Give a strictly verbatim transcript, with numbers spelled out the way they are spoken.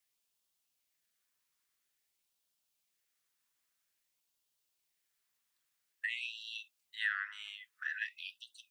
يعني ما لا أعتقد